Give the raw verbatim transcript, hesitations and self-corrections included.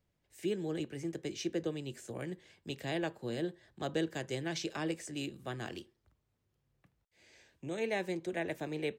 Filmul îi prezintă pe, și pe Dominic Thorne, Michaela Coel, Mabel Cadena și Alex Lee Vanali. Noile aventuri ale familiei